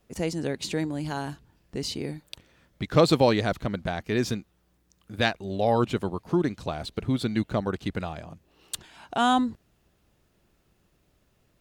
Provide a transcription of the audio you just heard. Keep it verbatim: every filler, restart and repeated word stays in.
expectations are extremely high this year. Because of all you have coming back, it isn't that large of a recruiting class, but who's a newcomer to keep an eye on? Um,